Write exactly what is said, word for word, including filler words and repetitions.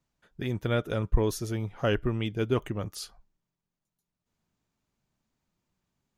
the internet and processing hypermedia documents.